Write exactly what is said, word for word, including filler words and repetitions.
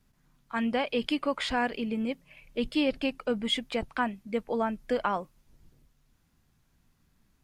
Анда эки көк шаар илинип, эки эркек өбүшүп жаткан, — деп улантты ал.